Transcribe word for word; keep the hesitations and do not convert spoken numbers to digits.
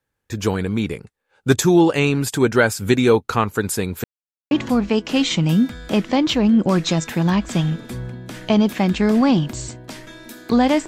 to join a meeting. The tool aims to address video conferencing. Great for vacationing, adventuring, or just relaxing. An adventure awaits. Let us